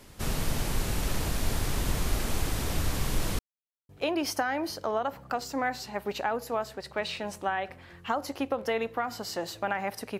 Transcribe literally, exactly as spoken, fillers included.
In these times, a lot of customers have reached out to us with questions like how to keep up daily processes when I have to keep